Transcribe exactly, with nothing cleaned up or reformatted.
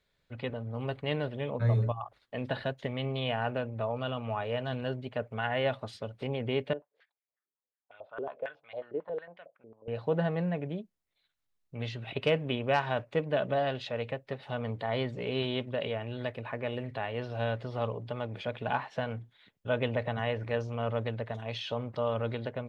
كده ان هما اتنين نازلين قدام ايوه. بعض، انت خدت مني عدد عملاء معينة، الناس دي كانت معايا، خسرتني داتا. فلا كارثة. ما هي الداتا اللي انت بياخدها منك دي مش بحكاية بيبيعها، بتبدأ بقى الشركات تفهم انت عايز ايه، يبدأ يعمل لك الحاجة اللي انت عايزها تظهر قدامك بشكل احسن. الراجل ده كان عايز جزمة، الراجل ده كان عايز شنطة، الراجل ده كان